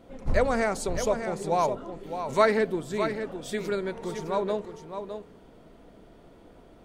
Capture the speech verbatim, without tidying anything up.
É uma reação só pontual? Vai reduzir se o enfrentamento continuar ou não?